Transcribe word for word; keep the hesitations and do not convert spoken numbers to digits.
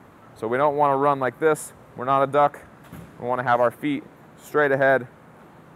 So we don't want to run like this. We're not a duck. We want to have our feet straight ahead,